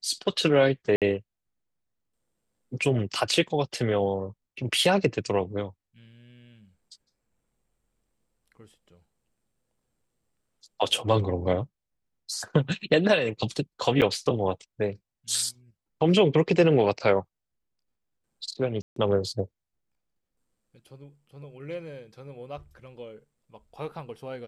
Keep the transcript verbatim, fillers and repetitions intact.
스포츠를 할 때 좀 다칠 것 같으면 좀 피하게 되더라고요. 음, 그럴 수 있죠. 아, 저만 그런가요? 옛날에는 겁, 겁이 없었던 것 같은데, 음, 점점 그렇게 되는 것 같아요. 시간이 지나면서. 저도, 저는 원래는, 저는 워낙 그런 걸, 막 과격한 걸 좋아해가지고,